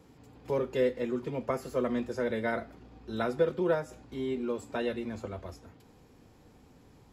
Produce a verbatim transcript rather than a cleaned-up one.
porque el último paso solamente es agregar las verduras y los tallarines o la pasta.